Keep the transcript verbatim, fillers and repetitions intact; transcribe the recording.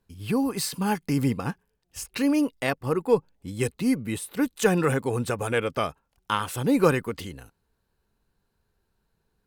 यो स्मार्ट टिभीमा स्ट्रिमिङ एपहरूको यति विस्तृत चयन रहेको हुन्छ भनेर त आशा नै गरेको थिइनँ।